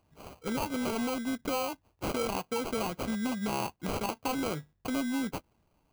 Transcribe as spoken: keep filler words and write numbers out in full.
eléyìí máa mójútó ṣe àkóso àti gbígba ìṣàkọọ́lẹ̀ tribute.